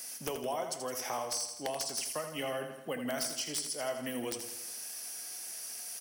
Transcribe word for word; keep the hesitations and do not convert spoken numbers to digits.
The Wadsworth House lost its front yard when Massachusetts Avenue was